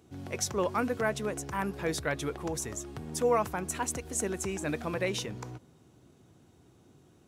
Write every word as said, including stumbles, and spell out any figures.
Explore undergraduate and postgraduate courses. Tour our fantastic facilities and accommodation.